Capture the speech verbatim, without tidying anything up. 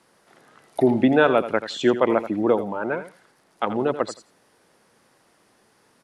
Combina l'atracció per la figura humana amb una perspectiva